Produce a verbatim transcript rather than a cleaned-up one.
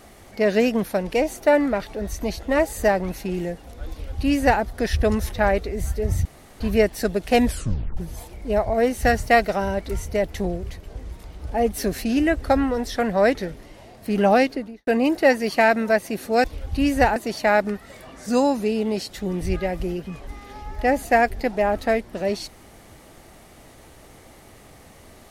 Der Regen von gestern macht uns nicht nass, sagen viele. Diese Abgestumpftheit ist es, die wir zu bekämpfen. Ihr äußerster Grad ist der Tod. Allzu viele kommen uns schon heute, wie Leute, die schon hinter sich haben, was sie vor diese an sich haben, so wenig tun sie dagegen. Das sagte Bertolt Brecht.